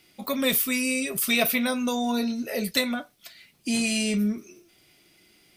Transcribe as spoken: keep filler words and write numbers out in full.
poco me fui, fui afinando el, el tema y